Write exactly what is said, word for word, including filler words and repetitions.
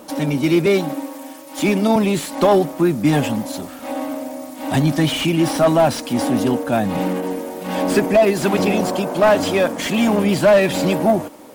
окнами деревень тянулись толпы беженцев. Они тащили салазки с узелками, цепляясь за материнские платья, шли, увязая в снегу,